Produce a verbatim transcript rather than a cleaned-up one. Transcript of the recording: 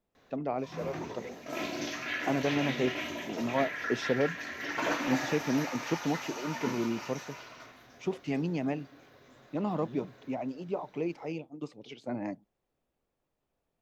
معتمدة على الشباب أكتر. أنا ده اللي أنا شايفه، إن هو الشباب. أنت شايف يمين، أنت شفت ماتش الإنتر والبارسا؟ شفت يمين يامال؟ يا نهار أبيض، يعني إيه دي عقلية عيل عنده سبعتاشر سنة يعني.